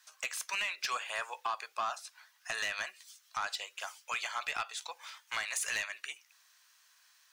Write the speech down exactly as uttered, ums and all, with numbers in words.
exponent जो है वो आपके पास इलेवन आ जाएगा और यहाँ पे आप इसको माइनस इलेवन भी